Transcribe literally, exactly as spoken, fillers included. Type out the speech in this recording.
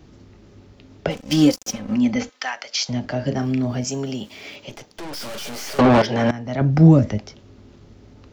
Поверьте, мне достаточно, когда много земли. Это тоже очень сложно, надо работать.